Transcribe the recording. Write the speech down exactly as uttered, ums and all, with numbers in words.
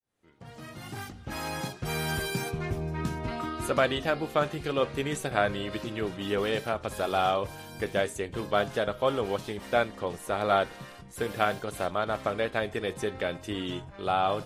สบายดีท่านผู้ฟังที่เคารพที่นี่สถานีวิทยุ วี โอ เอ ภาคภาษาลาวกระจายเสียงทุกวันจากนครหลวงวอชิงตันของสหรัฐซึ่งท่านก็สามารถรับฟังได้ทางอินเทอร์เน็ตเช่นกันที่ ลาว